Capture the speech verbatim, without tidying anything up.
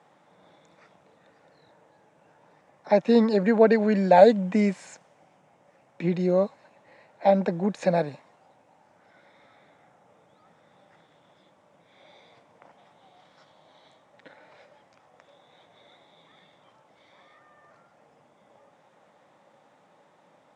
I think everybody will like this video and the good scenery.